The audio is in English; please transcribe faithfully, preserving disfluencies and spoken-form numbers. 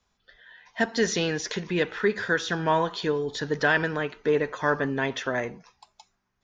Heptazines could be a precursor molecule to the diamond-like beta carbon nitride.